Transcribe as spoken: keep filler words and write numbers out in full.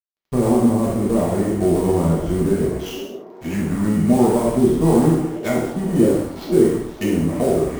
But I'm not valuable as it is. You can read more about this story at C B S six in Holy.